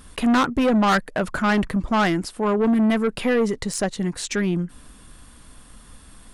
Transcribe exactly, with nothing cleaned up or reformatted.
cannot be a mark of kind compliance, for a woman never carries it to such an extreme.